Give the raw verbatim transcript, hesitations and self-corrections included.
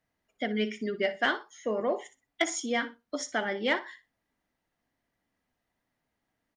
تملك النجفة في أوروبا، آسيا، أستراليا.